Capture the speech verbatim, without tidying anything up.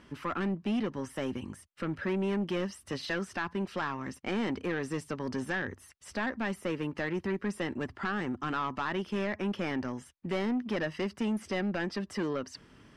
for unbeatable savings. From premium gifts to show-stopping flowers and irresistible desserts, start by saving thirty-three percent with Prime on all body care and candles. Then get a fifteen-stem bunch of tulips